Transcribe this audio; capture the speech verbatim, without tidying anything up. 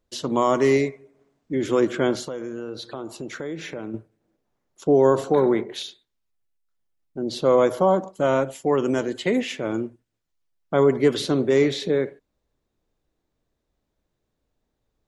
Samadhi, usually translated as concentration, for four weeks. And so I thought that for the meditation, I would give some basic